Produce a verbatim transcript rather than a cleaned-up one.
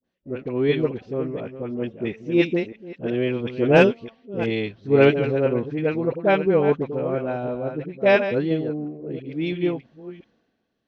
nuestro gobierno, que son actualmente siete a nivel regional. Eh, seguramente se van a producir algunos cambios, otros se van a ratificar. Hay un equilibrio